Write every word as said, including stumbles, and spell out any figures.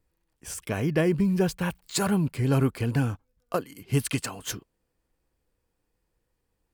Skydiving जस्ता चरम खेलहरू खेल्न अलि हिच्किचाउँछु।